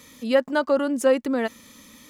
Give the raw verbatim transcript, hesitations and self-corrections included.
यत्न करून जैत मेळय